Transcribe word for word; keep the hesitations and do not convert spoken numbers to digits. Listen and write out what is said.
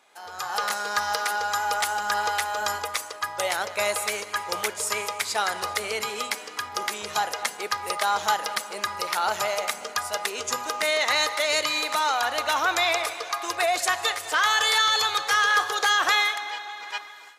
बयां कैसे वो मुझसे शान तेरी, तू ही हर इब्तिदा हर इंतहा है। सभी झुकते हैं तेरी बारगाह में, तू बेशक सारे